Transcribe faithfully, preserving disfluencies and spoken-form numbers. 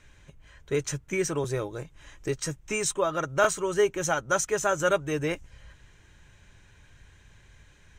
तो ये छत्तीस रोजे हो गए। तो ये छत्तीस को अगर दस रोजे के साथ दस के साथ ज़रब दे दे